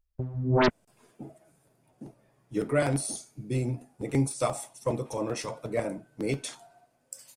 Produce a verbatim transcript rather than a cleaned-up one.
Your gran's been nicking stuff from the corner shop again, mate.